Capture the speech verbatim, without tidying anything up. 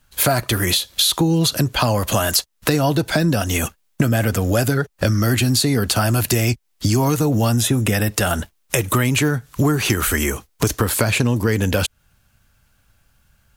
Factories, schools, and power plants, they all depend on you. No matter the weather, emergency, or time of day, you're the ones who get it done. At Grainger, we're here for you with professional-grade industrial